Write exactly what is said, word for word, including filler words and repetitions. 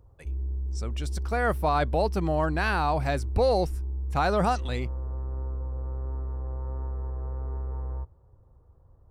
So just to clarify, Baltimore now has both Tyler Huntley